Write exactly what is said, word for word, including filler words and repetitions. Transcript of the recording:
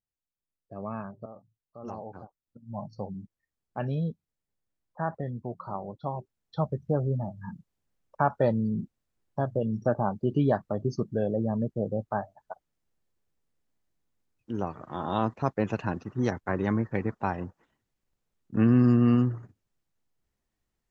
แต่ว่าก็ก็รอโอกาสครับที่เหมาะสมอันนี้ถ้าเป็นภูเขาชอบชอบไปเที่ยวที่ไหนฮะถ้าเป็นถ้าเป็นสถานที่ที่อยากไปที่สุดเลยและยังไม่เคยได้ไปนะครับหรออ๋อถ้าเป็นสถานที่ที่อยากไปแต่ยังไม่เคยได้ไปอืม